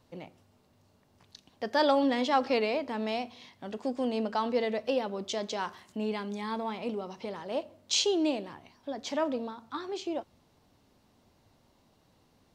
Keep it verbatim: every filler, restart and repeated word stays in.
နဲ့တသက်လုံးလမ်းလျှောက်ခဲ့တယ်ဒါပေမဲ့နောက်တစ်ခုခုနေမကောင်းဖြစ်တဲ့အတွက်အဲ့ရပေါ်ကြကြနေတာများသွားရင်အဲ့လူကဘာဖြစ်လာလဲချိနေလာတယ်ဟုတ်လားခြေထောက်ဒီမှာအားမရှိတော့